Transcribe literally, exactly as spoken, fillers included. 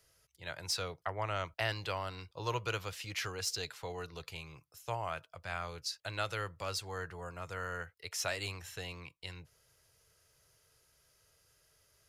You know, and so I want to end on a little bit of a futuristic, forward-looking thought about another buzzword or another exciting thing in